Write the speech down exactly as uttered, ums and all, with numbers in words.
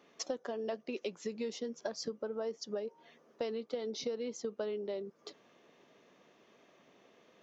The conducting executions are supervised by Penitentiary Superintendent.